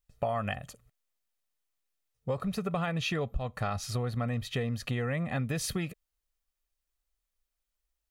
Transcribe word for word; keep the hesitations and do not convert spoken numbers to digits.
Barnett. Welcome to the Behind the Shield podcast. As always, my name's James Gearing, and this week